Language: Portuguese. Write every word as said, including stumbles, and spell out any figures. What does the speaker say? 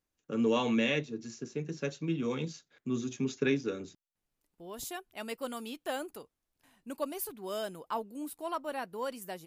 anual média de sessenta e sete milhões nos últimos três anos. Poxa, é uma economia e tanto. No começo do ano, alguns colaboradores da